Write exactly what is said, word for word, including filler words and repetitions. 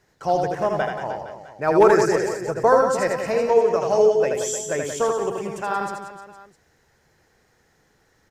called the comeback call. Now what is this? The birds have came over the hole, they've, they've circled a few times.